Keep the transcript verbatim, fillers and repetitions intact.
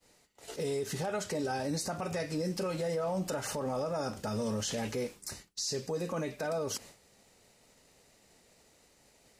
Eh, fijaros que en, la, en esta parte de aquí dentro ya llevaba un transformador adaptador, o sea que se puede conectar a dos.